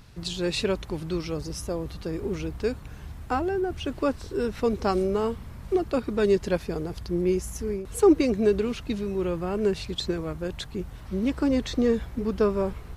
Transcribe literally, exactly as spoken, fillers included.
Że środków dużo zostało tutaj użytych, ale na przykład fontanna, no to chyba nie trafiona w tym miejscu. Są piękne dróżki wymurowane, śliczne ławeczki, niekoniecznie budowa